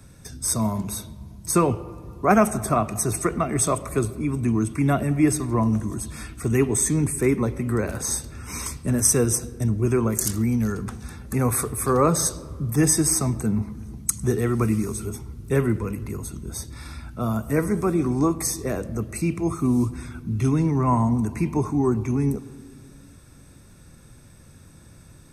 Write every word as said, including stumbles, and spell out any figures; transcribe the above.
Psalms. So right off the top, it says, fret not yourself because of evildoers. Be not envious of wrongdoers, for they will soon fade like the grass. And it says, and wither like the green herb. You know, for, for us, this is something that everybody deals with. Everybody deals with this. Uh, everybody looks at the people who doing wrong, the people who are doing